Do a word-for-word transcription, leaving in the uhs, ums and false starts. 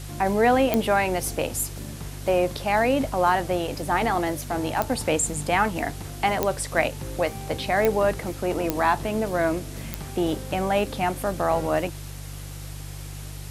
I'm really enjoying this space. They've carried a lot of the design elements from the upper spaces down here, and it looks great with the cherry wood completely wrapping the room, the inlaid camphor burl wood.